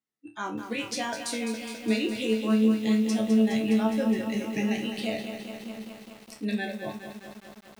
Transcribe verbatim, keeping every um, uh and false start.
Um, reach out to many people and, and tell them that you love them and, and that you care, no matter what.